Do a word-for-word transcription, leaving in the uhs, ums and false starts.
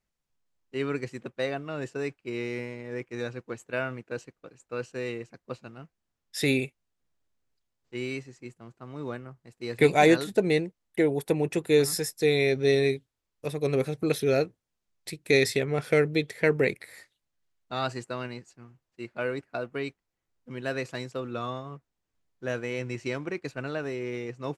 Sí, porque si te pegan, ¿no? De eso de que, de que la secuestraron y todo ese, co- todo ese, esa cosa, ¿no? Sí. Sí, sí, sí, está, está muy bueno. Este, y así Que en hay otro general, también que me gusta mucho que es ajá. este de, o sea, cuando viajas por la ciudad, sí que se llama Heartbeat Heartbreak. Ah, sí, está buenísimo. Sí, Heartbeat, Heartbreak. También la de Signs of Love. La de en diciembre, que suena la de